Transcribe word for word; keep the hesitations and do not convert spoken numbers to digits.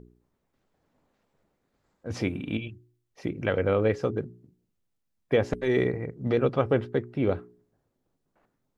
Sí, sí, la verdad eso te, te hace ver otra perspectiva.